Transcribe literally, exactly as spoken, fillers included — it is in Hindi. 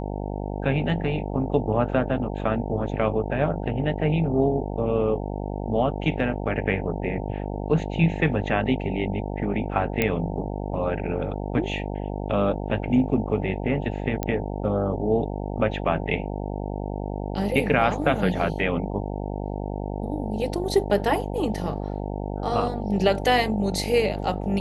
कहीं न कहीं उनको बहुत ज़्यादा नुकसान पहुँच रहा होता है और कहीं न कहीं वो अ, मौत की तरफ बढ़ रहे होते हैं। उस चीज़ से बचाने के लिए निक फ्यूरी आते हैं उनको और कुछ अ, तकनीक उनको देते हैं जिससे फिर अ, वो बच पाते हैं। अरे एक रास्ता वाह! ये सुझाते हैं उनको। ओह! ये तो मुझे पता ही नहीं था। हाँ। अ, लगता है मुझे अपनी